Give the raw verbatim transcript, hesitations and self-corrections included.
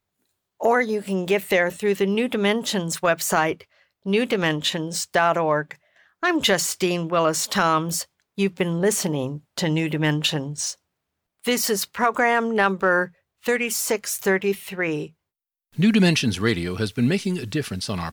Or you can get there through the New Dimensions website, new dimensions dot org. I'm Justine Willis-Toms. You've been listening to New Dimensions. This is program number thirty-six thirty-three. New Dimensions Radio has been making a difference on our